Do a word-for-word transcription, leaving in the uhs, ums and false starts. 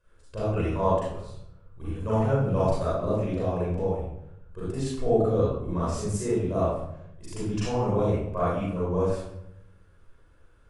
doubly hard to us. We have not only lost that lovely darling boy, but this poor girl, whom I sincerely love, is to be torn away by even a worse